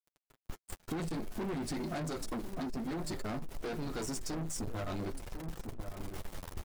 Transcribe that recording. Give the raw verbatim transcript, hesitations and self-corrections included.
Durch den unnötigen Einsatz von Antibiotika werden Resistenzen herangezogen.